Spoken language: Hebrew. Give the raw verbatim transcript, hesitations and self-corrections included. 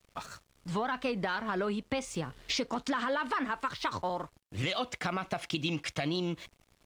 אך... דבורה קידר הלא היא פסיה, שקוטלה הלבן הפך שחור. ועוד כמה תפקידים קטנים